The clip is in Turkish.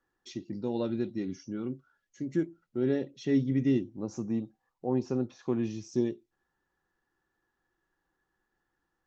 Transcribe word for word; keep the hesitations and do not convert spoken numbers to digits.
şekilde olabilir diye düşünüyorum. Çünkü böyle şey gibi değil. Nasıl diyeyim? O insanın psikolojisi